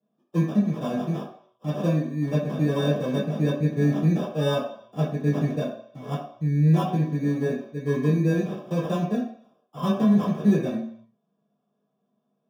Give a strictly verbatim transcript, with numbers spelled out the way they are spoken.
In twenty sciences, I think you like to see the rest or like to see activities or activities that have nothing to do with the windows, for example. How can we secure them?